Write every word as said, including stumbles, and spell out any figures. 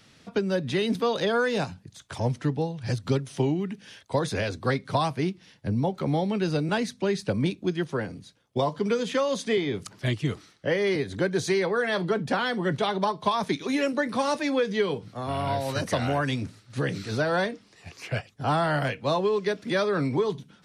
Up in the Janesville area. It's comfortable, has good food. Of course, it has great coffee. And Mocha Moment is a nice place to meet with your friends. Welcome to the show, Steve. Thank you. Hey, it's good to see you. We're going to have a good time. We're going to talk about coffee. Oh, you didn't bring coffee with you. Oh, that's a morning drink. Is that right? That's right. All right. Well, we'll get together and we'll